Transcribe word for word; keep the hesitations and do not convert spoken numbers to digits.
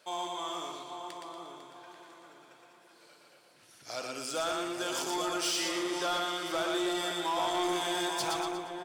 فرزند خورشیدم ولی ماه تم